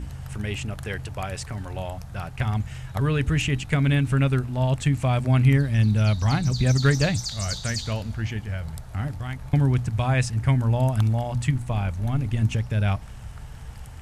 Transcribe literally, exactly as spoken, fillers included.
information up there at Tobias Comer Law dot com. I really appreciate you coming in for another Law two fifty-one here. And, uh, Brian, hope you have a great day. All right. Thanks, Dalton. Appreciate you having me. All right. Brian Comer with Tobias and Comer Law and Law two fifty-one. Again, check that out